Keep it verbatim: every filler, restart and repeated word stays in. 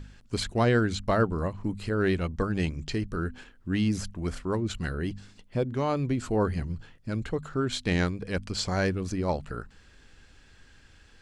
The squire's Barbara, who carried a burning taper wreathed with rosemary, had gone before him and took her stand at the side of the altar.